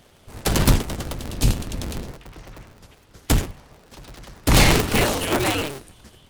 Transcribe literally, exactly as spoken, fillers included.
Kills remaining.